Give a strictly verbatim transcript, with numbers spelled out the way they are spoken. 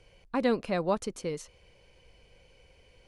I don't care what it is.